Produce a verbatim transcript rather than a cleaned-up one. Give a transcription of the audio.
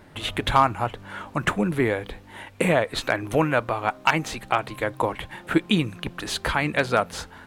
die ich getan hat und tun wird. Er ist ein wunderbarer, einzigartiger Gott. Für ihn gibt es keinen Ersatz.